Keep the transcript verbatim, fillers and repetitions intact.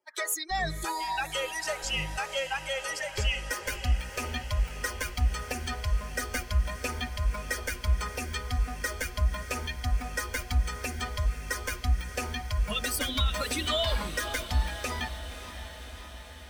Aquecimento, daquele jeitinho, daquele, daquele jeitinho. Robson Mapa de novo.